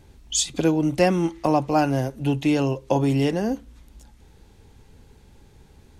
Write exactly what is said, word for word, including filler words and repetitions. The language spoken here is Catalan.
Si preguntem a la Plana d'Utiel o Villena...